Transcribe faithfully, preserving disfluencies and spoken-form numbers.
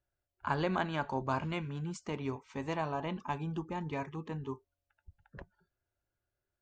Alemaniako Barne Ministerio Federalaren agindupean jarduten du.